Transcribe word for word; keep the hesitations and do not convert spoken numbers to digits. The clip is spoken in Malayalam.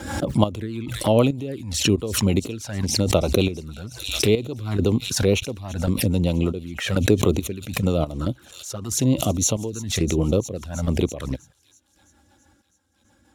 മധുരയിൽ all India institute of medical സയൻസിന് തറക്കല്ലിടുന്നത് ഏക ഭാരതം ശ്രേഷ്ഠ ഭാരതം എന്ന ഞങ്ങളുടെ വീക്ഷണത്തെ പ്രതിഫലിപ്പിക്കുന്നതാണെന്ന് സദസ്സിനെ അഭിസംബോധന ചെയ്തുകൊണ്ട് പ്രധാനമന്ത്രി പറഞ്ഞു.